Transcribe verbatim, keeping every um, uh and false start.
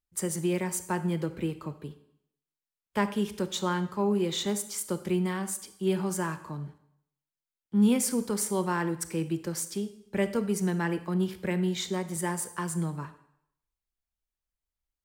cez zviera spadne do priekopy. Takýchto článkov je šesťstotrinásť jeho zákon. Nie sú to slová ľudskej bytosti, preto by sme mali o nich premýšľať zas a znova.